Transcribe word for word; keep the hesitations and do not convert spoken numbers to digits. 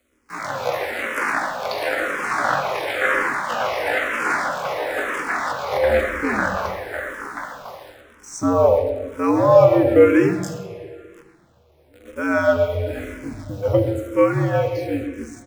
So, hello everybody. Uh, it's funny actually.